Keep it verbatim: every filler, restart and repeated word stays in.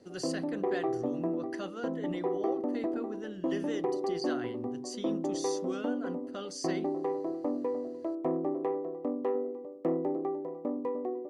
The second bedroom were covered in a wallpaper with a livid design that seemed to swirl and pulsate.